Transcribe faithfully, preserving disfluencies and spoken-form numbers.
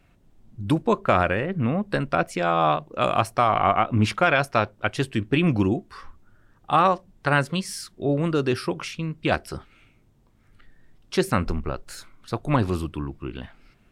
După care, nu, tentația asta, a, mișcarea asta acestui prim grup a transmis o undă de șoc și în piață. Ce s-a întâmplat? Sau cum ai văzut tu lucrurile?